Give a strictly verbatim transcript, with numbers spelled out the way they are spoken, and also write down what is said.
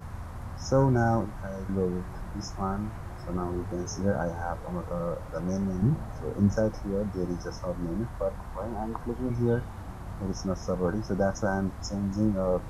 So now if I go with this one, so now you can see here I have uh, the main menu. So inside here there is a sub menu, but when I'm clicking here it is not subready, so that's why I'm changing or